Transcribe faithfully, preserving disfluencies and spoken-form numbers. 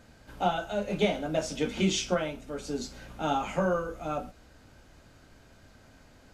Uh, again, a message of his strength versus uh, her uh,